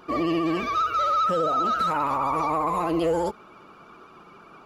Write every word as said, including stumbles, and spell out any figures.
hưởng thọ nhược